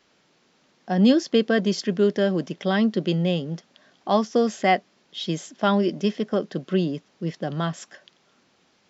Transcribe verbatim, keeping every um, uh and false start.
a newspaper distributor who declined to be named also said she's found it difficult to breathe with the mask